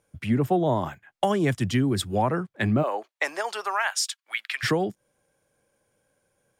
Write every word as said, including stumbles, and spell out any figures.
beautiful lawn. All you have to do is water and mow, and they'll do the rest. Weed control,